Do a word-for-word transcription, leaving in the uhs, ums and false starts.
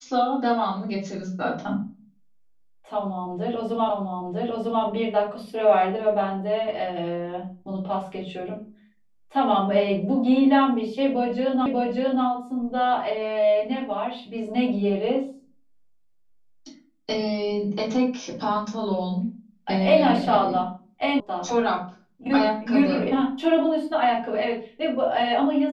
devamını getiririz zaten. Tamamdır. O zaman bir dakika süre verdi ve ben de eee, bunu pas geçiyorum. Tamam. eee, bu giyilen bir şey. Bacağın bacağın altında eee, ne var? Biz ne giyeriz? Ee, etek, pantolon, En ee, aşağıda. En altta. çorap, Yür, ayakkabı. yürür. Ha, çorabın üstüne ayakkabı. Evet. Ve bu, eee, ama